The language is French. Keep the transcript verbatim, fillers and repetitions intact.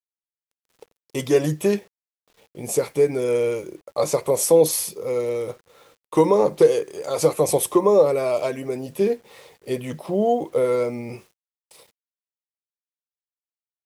égalité, une certaine, euh, un certain sens euh, commun, peut-être un certain sens commun à la, à l'humanité. Et du coup, euh,